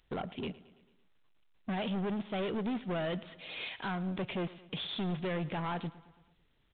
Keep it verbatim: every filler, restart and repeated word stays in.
love you. Right? He wouldn't say it with his words um, because he was very guarded